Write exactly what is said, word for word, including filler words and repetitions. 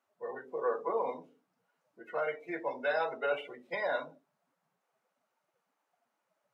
where we put our booms. We try to keep them down the best we can.